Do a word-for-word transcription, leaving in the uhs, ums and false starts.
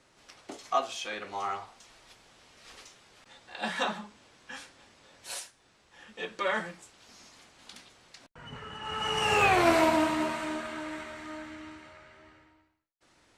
I'll just show you tomorrow. Ow. It burns.